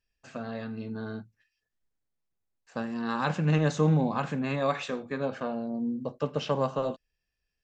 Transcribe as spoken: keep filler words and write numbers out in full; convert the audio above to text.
فيعني ما فيعني عارف ان هي سم وعارف ان هي وحشه وكده، فبطلت اشربها خالص.